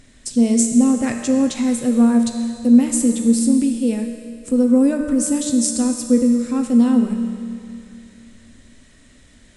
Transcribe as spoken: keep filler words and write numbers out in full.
Yes, now that George has arrived, the message will soon be here, for the royal procession starts within half an hour.